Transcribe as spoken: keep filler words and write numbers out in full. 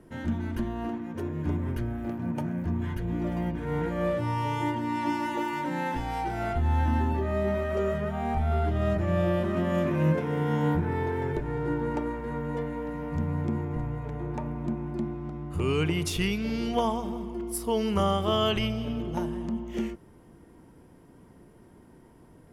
河里青蛙从哪里来？